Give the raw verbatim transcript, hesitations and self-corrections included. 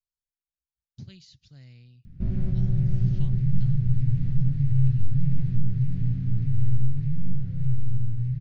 Please play All Funked Up.